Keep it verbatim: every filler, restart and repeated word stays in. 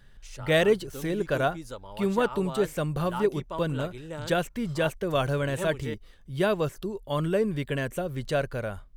Garage cell करा किंवा तुमचे संभाव्य उत्पन्न जास्तीत जास्त वाढवण्यासाठी या वस्तू ऑनलाइन विकण्याचा विचार करा.